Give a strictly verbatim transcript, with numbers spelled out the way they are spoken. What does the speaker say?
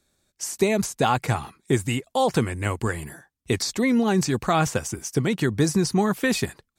Stamps dot com is the ultimate no-brainer. It streamlines your processes to make your business more efficient,